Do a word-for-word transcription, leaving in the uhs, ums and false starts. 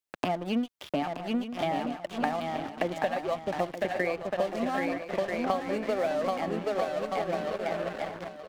and unique, and unique, and I just found out you also helped to create a clothing line called Lula Row, and